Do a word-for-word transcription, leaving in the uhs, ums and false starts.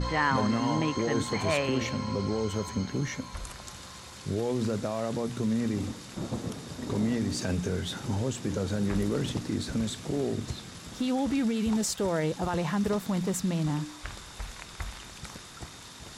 down and make them pay. Walls of exclusion, but walls of inclusion. Walls that are about community, community centers, hospitals and universities and schools. He will be reading the story of Alejandro Fuentes Mena.